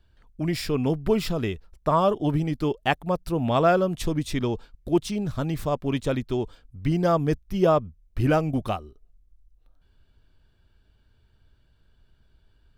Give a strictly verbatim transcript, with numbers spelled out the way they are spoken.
উনিশশো নব্বই সালে তাঁর অভিনীত একমাত্র মালয়ালম ছবি ছিল কোচিন হানিফা পরিচালিত বীণা মেত্তিয়া ভিলাঙ্গুকাল।